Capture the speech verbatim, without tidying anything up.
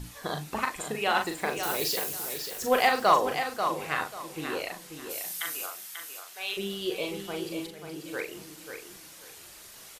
Back to the art of transformation. So whatever goal, whatever goal you have for the year, the year and beyond, and beyond. Maybe in twenty twenty-three,